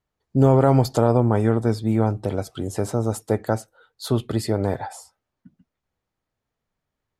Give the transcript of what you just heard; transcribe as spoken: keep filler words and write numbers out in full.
No habrá mostrado mayor desvío ante las princesas aztecas, sus prisioneras.